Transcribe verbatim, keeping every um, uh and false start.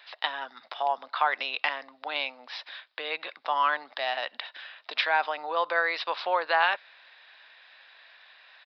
M, Paul McCartney, and Wings, Big Barn Bed. The Traveling Wilburys before that.